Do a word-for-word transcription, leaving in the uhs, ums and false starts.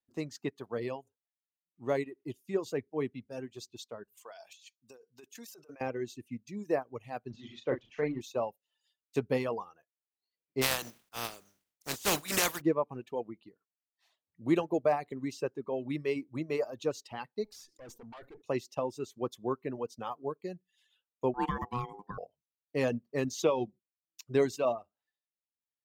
things get derailed, right? It, it feels like, boy, it'd be better just to start fresh. The the truth of the matter is, if you do that, what happens is you start to train yourself to bail on it. And um, and so we never give up on a twelve-week year. We don't go back and reset the goal. We may we may adjust tactics as the marketplace tells us what's working and what's not working, but we don't need a goal. And and so there's a